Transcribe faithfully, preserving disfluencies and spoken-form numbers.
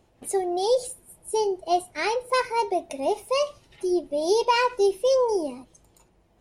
Zunächst sind es einfache Begriffe, die Weber definiert.